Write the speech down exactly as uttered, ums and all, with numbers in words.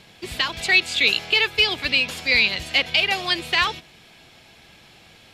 South Trade Street. Get a feel for the experience at eight oh one South